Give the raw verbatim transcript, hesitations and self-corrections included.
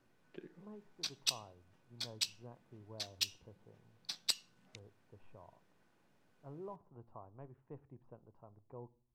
Most of the time, you know exactly where he's putting the, the shot. A lot of the time, maybe fifty percent of the time, the goal